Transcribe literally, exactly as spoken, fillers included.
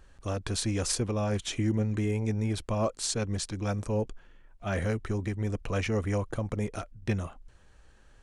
"Glad to see a civilized human being in these parts," said Mister Glenthorpe. "I hope you'll give me the pleasure of your company at dinner."